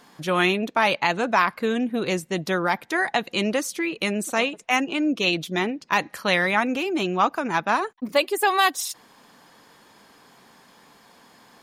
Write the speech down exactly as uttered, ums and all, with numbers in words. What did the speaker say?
joined by Eva Bakun, who is the Director of Industry Insight and Engagement at Clarion Gaming. Welcome, Eva. Thank you so much.